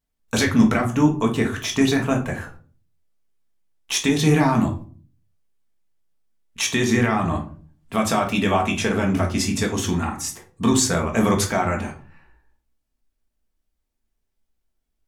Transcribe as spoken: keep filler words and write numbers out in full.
Řeknu pravdu o těch čtyřech letech. Čtyři ráno. Čtyři ráno. dvacátého devátého června dva tisíce osmnáct. Brusel, Evropská rada.